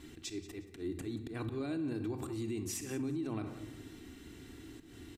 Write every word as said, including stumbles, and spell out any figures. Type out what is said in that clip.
Recep Tayyip Erdogan doit présider une cérémonie dans la